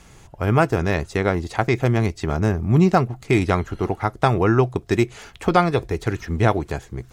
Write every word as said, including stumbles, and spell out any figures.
얼마 전에 제가 이제 자세히 설명했지만은 문희상 국회의장 주도로 각 당 원로급들이 초당적 대처를 준비하고 있지 않습니까?